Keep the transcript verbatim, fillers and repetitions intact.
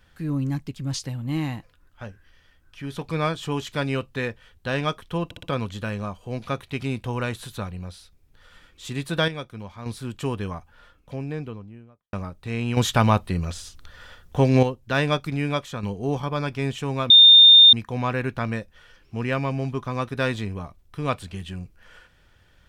くようになってきましたよね。はい、急速な少子化によって大学淘汰の時代が本格的に到来しつつあります。私立大学の半数超では今年度の入学者が定員を下回っています。今後大学入学者の大幅な減少が見込まれるため、森山文部科学大臣はくがつ下旬